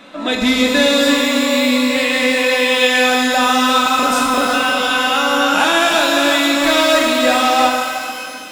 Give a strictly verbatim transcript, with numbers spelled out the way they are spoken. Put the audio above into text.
मदीने